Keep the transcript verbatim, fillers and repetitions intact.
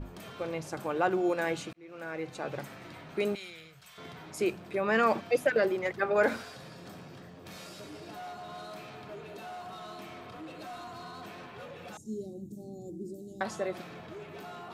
connessa con la luna, i cicli lunari, eccetera. Quindi sì, più o meno questa è la linea di lavoro. Sì, è un po' bisogna essere